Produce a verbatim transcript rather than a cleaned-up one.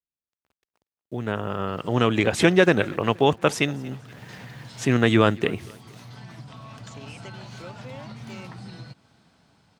una, una obligación ya tenerlo. No puedo estar sin, sin un ayudante ahí. Sí, tengo un profe que